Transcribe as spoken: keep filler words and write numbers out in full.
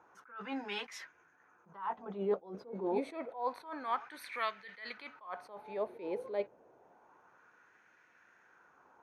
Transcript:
Scrubbing makes that material also go. You should also not to scrub the delicate parts of your face like